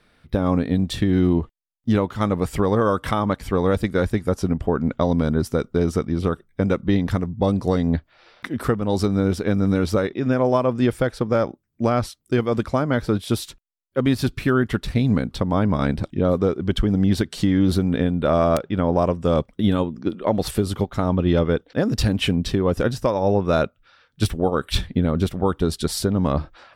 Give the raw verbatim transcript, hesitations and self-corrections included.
down into, you know, kind of a thriller or a comic thriller. I think that I think that's an important element, is that is that these are end up being kind of bungling criminals, and there's and then there's like and then a lot of the effects of that last of the climax is just, I mean, it's just pure entertainment to my mind. You know, the between the music cues and and uh, you know, a lot of the, you know, almost physical comedy of it and the tension too. I, th- I just thought all of that just worked. You know, just worked as just cinema.